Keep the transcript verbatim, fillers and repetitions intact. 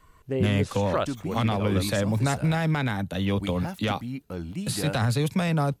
Neko analysoi, mutta nä, näin mä näen tämän jutun. Ja sitähän se just meinaa, että